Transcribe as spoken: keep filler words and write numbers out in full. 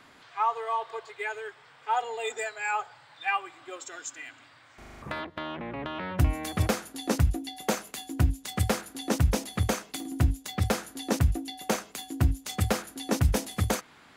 how they're all put together, how to lay them out. Now we can go start stamping.